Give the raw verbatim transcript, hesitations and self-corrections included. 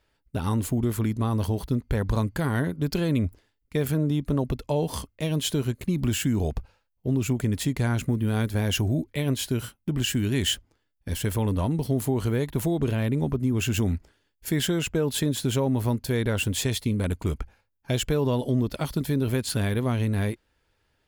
De aanvoerder verliet maandagochtend per brancard de training. Kevin liep een op het oog ernstige knieblessure op. Onderzoek in het ziekenhuis moet nu uitwijzen hoe ernstig de blessure is. F C Volendam begon vorige week de voorbereiding op het nieuwe seizoen. Visser speelt sinds de zomer van tweeduizend zestien bij de club. Hij speelde al honderdachttwintig wedstrijden waarin hij